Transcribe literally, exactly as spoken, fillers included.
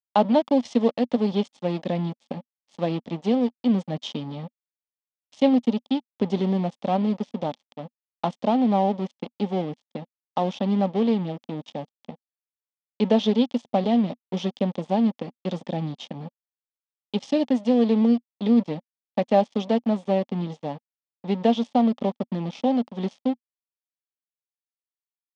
Однако у всего этого есть свои границы, свои пределы и назначения. Все материки поделены на страны и государства, а страны на области и волости, а уж они на более мелкие участки. И даже реки с полями уже кем-то заняты и разграничены. И все это сделали мы, люди, хотя осуждать нас за это нельзя, ведь даже самый крохотный мышонок в лесу